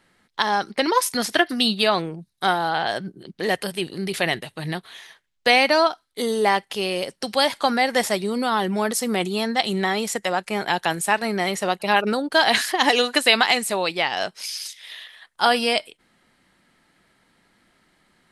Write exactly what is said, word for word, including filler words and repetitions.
Ah, tenemos nosotros millón ah, platos di- diferentes, pues, ¿no? Pero la que tú puedes comer desayuno, almuerzo y merienda y nadie se te va a, que- a cansar ni nadie se va a quejar nunca, algo que se llama encebollado. Oye,